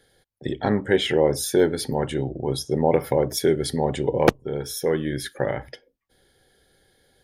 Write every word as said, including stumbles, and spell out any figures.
The unpressurized service module was the modified service module of the Soyuz craft.